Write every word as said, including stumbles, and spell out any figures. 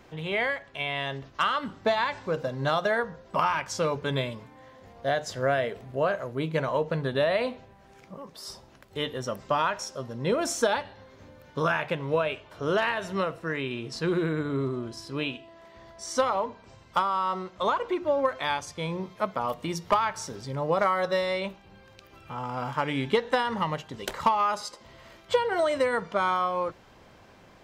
here, and I'm back with another box opening. That's right. What are we gonna open today? Oops. It is a box of the newest set, Black and White Plasma Freeze. Ooh, sweet. So, um, a lot of people were asking about these boxes. You know, what are they? Uh, how do you get them? How much do they cost? Generally, they're about